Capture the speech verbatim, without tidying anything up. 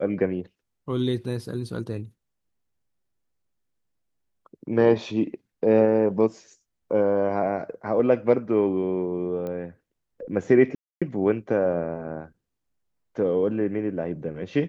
سؤال جميل. قول لي ده، اسألني سؤال تاني. ماشي. آه بص، آه هقول لك برضو آه، مسيرة لعب، وانت تقول لي مين اللعيب ده. ماشي.